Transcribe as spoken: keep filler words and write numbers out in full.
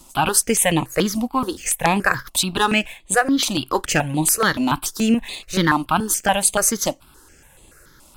starosty se na facebookových stránkách Příbrami zamýšlí občan Mosler nad tím, že nám pan starosta sice